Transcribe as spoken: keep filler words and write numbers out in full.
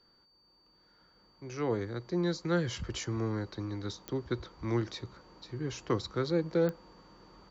джой а ты не знаешь почему это недоступет мультик тебе что сказать да